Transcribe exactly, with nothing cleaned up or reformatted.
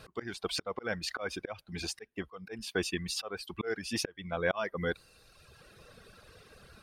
põhjustab seda põlemisgaaside jahtumisest tekkiv kondensvesi, mis sarestub lõõri sisepinnale ja aegamööda